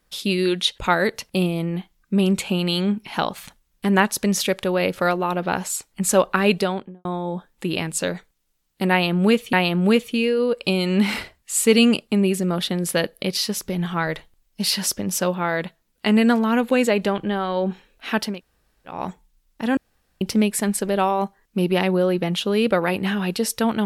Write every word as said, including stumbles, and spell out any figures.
huge part in maintaining health. And that's been stripped away for a lot of us. And so I don't know the answer. And I am with you. I am with you in sitting in these emotions that it's just been hard. It's just been so hard. And in a lot of ways, I don't know how to make it all. I don't need to make sense of it all. Maybe I will eventually, but right now I just don't know